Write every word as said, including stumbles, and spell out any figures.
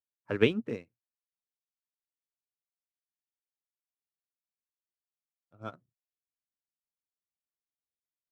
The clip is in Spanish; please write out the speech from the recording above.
¿Al veinte? Ajá.